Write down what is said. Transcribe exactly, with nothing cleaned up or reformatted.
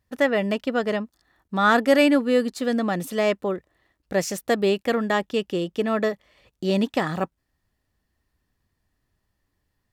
ത്ത വെണ്ണയ്ക്ക് പകരം മാർഗരൈൻ ഉപയോഗിച്ചുവെന്ന് മനസ്സിലായപ്പോൾ പ്രശസ്ത ബേക്കർ ഉണ്ടാക്കിയ കേക്കിനോട് എനിക്ക് അറപ്പ്.